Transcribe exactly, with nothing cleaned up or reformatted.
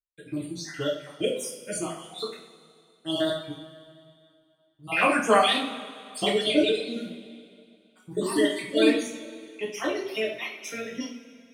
Oops, that's not awesome. Uh, now we're trying. So we're trying to place. You're trying to get back, try to get